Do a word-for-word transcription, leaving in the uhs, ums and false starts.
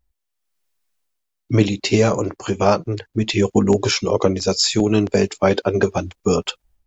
Militär und privaten meteorologischen Organisationen weltweit angewandt wird.